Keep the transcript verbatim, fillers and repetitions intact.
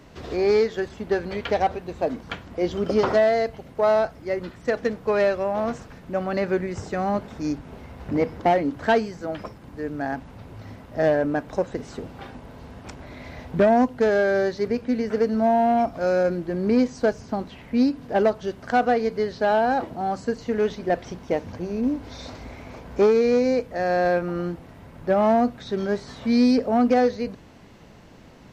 Et je suis devenue thérapeute de famille. Et je vous dirai pourquoi il y a une certaine cohérence dans mon évolution qui n'est pas une trahison de ma, euh, ma profession. Donc, euh, j'ai vécu les événements euh, de mai soixante-huit, alors que je travaillais déjà en sociologie de la psychiatrie. Et euh, donc, je me suis engagée